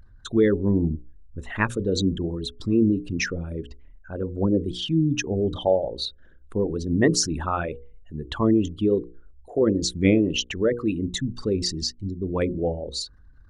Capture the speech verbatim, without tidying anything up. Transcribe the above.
square room with half a dozen doors plainly contrived out of one of the huge old halls, for it was immensely high, and the tarnished gilt cornice vanished directly in two places into the white walls.